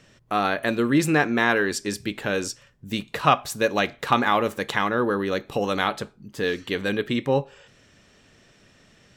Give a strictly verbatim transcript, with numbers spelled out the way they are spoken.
Uh, and the reason that matters is because the cups that like come out of the counter where we like pull them out to to give them to people,